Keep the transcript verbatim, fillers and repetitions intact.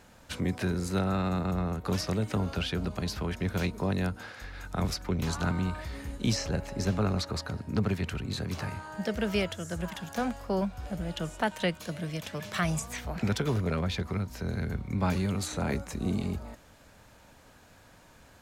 Schmidt za konsoletą też się do Państwa uśmiecha i kłania, a wspólnie z nami Islet, Izabela Laskowska. Dobry wieczór, Iza, witaj. Dobry wieczór, dobry wieczór Tomku, dobry wieczór Patryk, dobry wieczór Państwu. Dlaczego wybrałaś akurat By Your Side i